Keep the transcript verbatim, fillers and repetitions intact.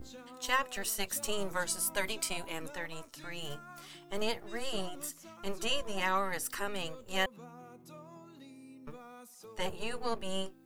chapter sixteen, verses thirty-two and thirty-three. And it reads, "Indeed the hour is coming, yet that you will be